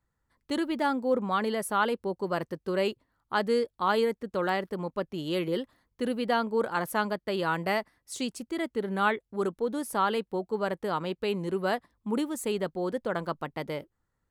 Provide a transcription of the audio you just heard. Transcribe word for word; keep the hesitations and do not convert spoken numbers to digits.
திருவிதாங்கூர் மாநில சாலைப் போக்குவரத்துத் துறை, அது ஆயிரத்து தொள்ளாயிரத்து முப்பத்தி ஏழில் திருவிதாங்கூர் அரசாங்கத்தை ஆண்ட ஸ்ரீ சித்திர திருநாள் ஒரு பொது சாலைப் போக்குவரத்து அமைப்பை நிறுவ முடிவு செய்தபோது தொடங்கப்பட்டது.